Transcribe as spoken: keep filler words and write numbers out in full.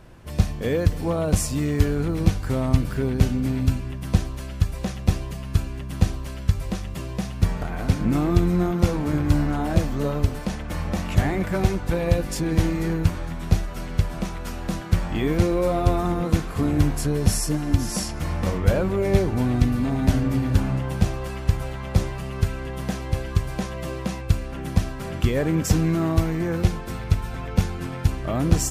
It was you who conquered me. None of the women I've loved can compare to you. You are the quintessence of everyone I knew. Getting to know you, understand